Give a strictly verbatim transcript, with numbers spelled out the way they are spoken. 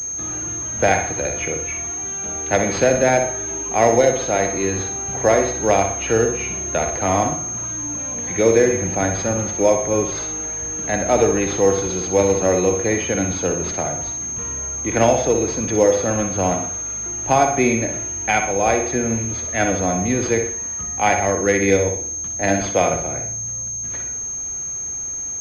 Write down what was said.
back to that church. Having said that, our website is christ rock church dot com. If you go there, you can find sermons, blog posts, and other resources, as well as our location and service times. You can also listen to our sermons on Podbean, Apple iTunes, Amazon Music, iHeartRadio, and Spotify.